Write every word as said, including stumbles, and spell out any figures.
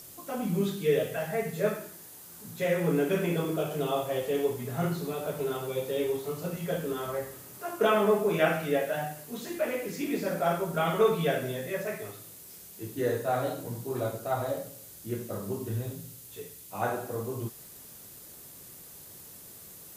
तब यूज किया जाता है जब चाहे वो नगर निगम का चुनाव है, चाहे वो विधानसभा का चुनाव है, चाहे वो संसदीय का चुनाव है, तब ब्राह्मणों को याद किया जाता है। उससे पहले किसी भी सरकार को ब्राह्मणों की याद नहीं आती। ऐसा क्यों? देखिए ऐसा है, उनको लगता है ये प्रबुद्ध है, आज प्रबुद्ध